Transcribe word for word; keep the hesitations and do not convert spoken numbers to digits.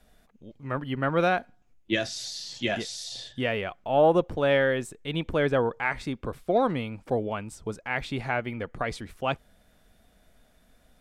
Remember, you remember that? Yes, yes. Yeah, yeah, yeah. All the players, any players that were actually performing for once was actually having their price reflect.